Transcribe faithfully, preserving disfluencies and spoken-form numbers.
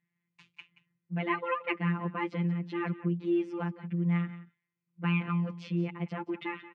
Balaguro daga Obajana jihar Kogi zuwa Kaduna. Bayan an wuce a Jakuta